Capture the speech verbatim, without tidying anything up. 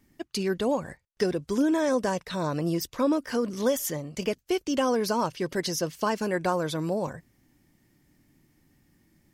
to your door. Go to Blue Nile dot com and use promo code LISTEN to get fifty dollars off your purchase of five hundred dollars or more.